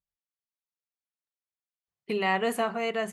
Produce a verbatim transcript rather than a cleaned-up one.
Claro, esa federación